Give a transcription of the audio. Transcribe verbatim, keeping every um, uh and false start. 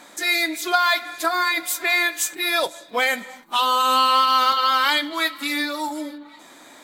Seems like time stands still when I'm with you.